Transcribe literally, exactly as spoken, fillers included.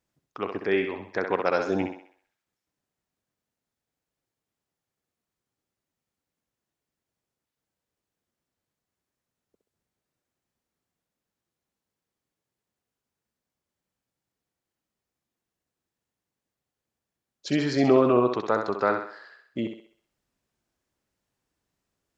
Lo que te digo, te acordarás de mí. Sí, sí, sí, no, no, no, total, total. Y